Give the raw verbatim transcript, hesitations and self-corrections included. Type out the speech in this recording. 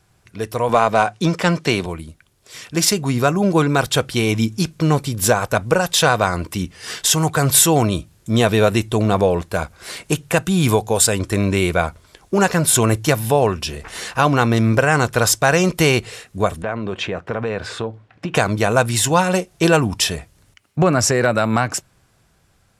Le trovava incantevoli. Le seguiva lungo il marciapiedi, ipnotizzata, braccia avanti. «Sono canzoni», mi aveva detto una volta, e capivo cosa intendeva. Una canzone ti avvolge, ha una membrana trasparente e, guardandoci attraverso, ti cambia la visuale e la luce. Buonasera da Max